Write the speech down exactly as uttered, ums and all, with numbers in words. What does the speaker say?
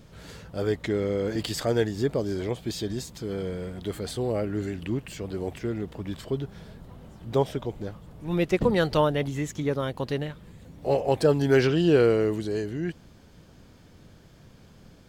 avec, euh, et qui sera analysé par des agents spécialistes euh, de façon à lever le doute sur d'éventuels produits de fraude dans ce conteneur. Vous mettez combien de temps à analyser ce qu'il y a dans un conteneur ? En, en termes d'imagerie, euh, vous avez vu,